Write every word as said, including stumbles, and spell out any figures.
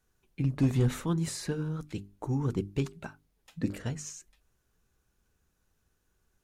Il devient fournisseur des cours des Pays-Bas, de Grèce